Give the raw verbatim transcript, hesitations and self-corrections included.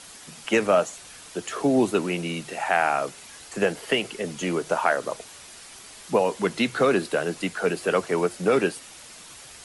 give us the tools that we need to have to then think and do at the higher level. Well, what Deep Code has done is Deep Code has said, okay, let's notice